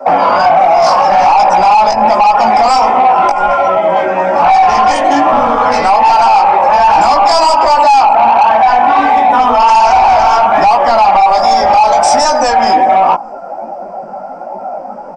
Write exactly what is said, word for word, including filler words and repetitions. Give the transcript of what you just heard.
आज नाम इंतमातम करो, लेकिन नौकरा नौकरा कोदा नौकरा बाबा जी बालक सियत देवी